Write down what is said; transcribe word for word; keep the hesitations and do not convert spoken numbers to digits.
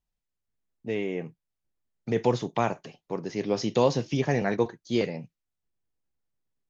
de, de por su parte, por decirlo así. Todos se fijan en algo que quieren.